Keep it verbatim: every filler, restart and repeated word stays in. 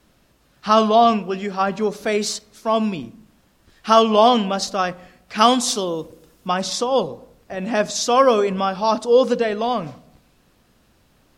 How long will you hide your face from me? How long must I counsel my soul and have sorrow in my heart all the day long?